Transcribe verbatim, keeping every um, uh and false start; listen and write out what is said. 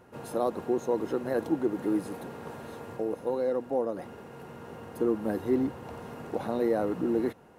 salaada kuu soo gasho meelaad ku gabagabaysato oo waxoogaa yaro boodha leh talo maad heli waxaan la yaabay dhul laga